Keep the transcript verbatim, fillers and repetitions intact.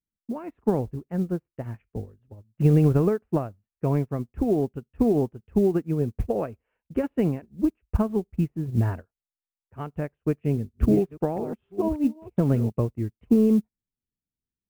Why scroll through endless dashboards while dealing with alert floods, going from tool to tool to tool that you employ, guessing at which puzzle pieces matter? Context switching and tool sprawl are slowly killing both your team